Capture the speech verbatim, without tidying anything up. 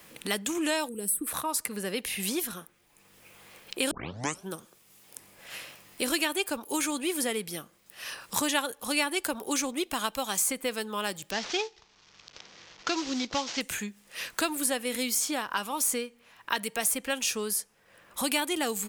la douleur ou la souffrance que vous avez pu vivre et maintenant. Et regardez comme aujourd'hui vous allez bien. Regardez comme aujourd'hui par rapport à cet événement-là du passé, comme vous n'y pensez plus, comme vous avez réussi à avancer, à dépasser plein de choses. Regardez là où vous